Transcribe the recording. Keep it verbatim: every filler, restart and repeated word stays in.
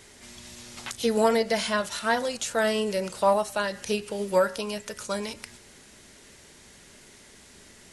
He wanted to have highly trained and qualified people working at the clinic.